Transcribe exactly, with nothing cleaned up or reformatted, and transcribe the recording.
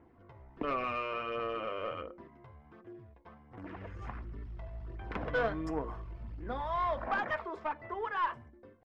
Uh... Uh, ¡No! ¡Paga tus facturas!